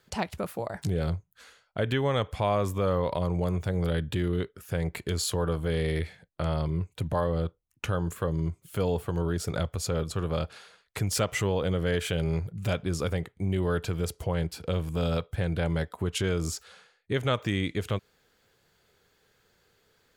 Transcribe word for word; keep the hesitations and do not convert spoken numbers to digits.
teched before. Yeah. I do want to pause, though, on one thing that I do think is sort of a, um, to borrow a term from Phil from a recent episode, sort of a conceptual innovation that is, I think, newer to this point of the pandemic, which is, if not the, if not